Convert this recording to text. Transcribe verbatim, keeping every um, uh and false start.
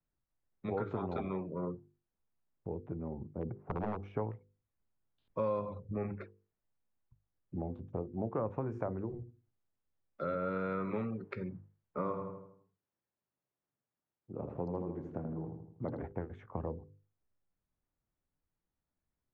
في ممكن أوضة في اوضه النوم. النوم اه. في أوضة النوم آه، بتستخدمها في الشغل؟ اه ممكن. ممكن ممكن الأطفال يستعملوه؟ آه ممكن. اه. الأطفال برضه بيستعملوه، ما بيحتاجش كهرباء.